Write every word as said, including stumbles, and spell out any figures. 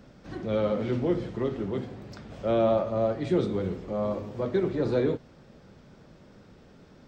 Э, любовь, кровь, любовь. Э, э, еще раз говорю, э, во-первых, я зарек